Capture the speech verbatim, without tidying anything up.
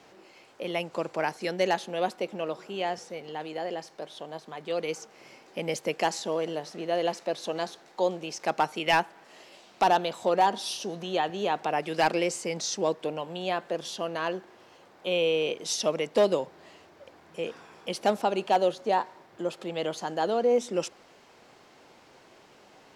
en la incorporación de las nuevas tecnologías en la vida de las personas mayores, en este caso en la vida de las personas con discapacidad, para mejorar su día a día, para ayudarles en su autonomía personal, eh, sobre todo. Eh, están fabricados ya los primeros andadores, los